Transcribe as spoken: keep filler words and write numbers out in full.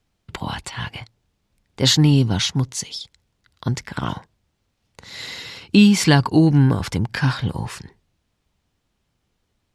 Februartage. Der Schnee war schmutzig und grau. Is lag oben auf dem Kachelofen.